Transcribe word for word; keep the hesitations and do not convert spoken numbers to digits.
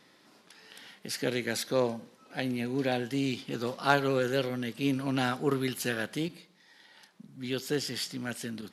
Eskerrik asko hain eguraldi edo aro ederronekin ona hurbiltzeagatik, bihotzez estimatzen dut.